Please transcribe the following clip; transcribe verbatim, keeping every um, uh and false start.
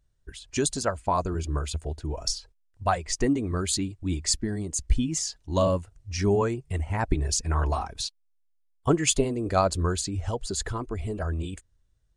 just as our Father is merciful to us. By extending mercy, we experience peace, love, joy, and happiness in our lives. Understanding God's mercy helps us comprehend our need